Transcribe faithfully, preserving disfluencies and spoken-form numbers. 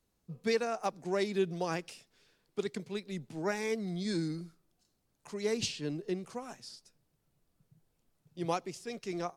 better upgraded mic, but a completely brand new creation in Christ. You might be thinking,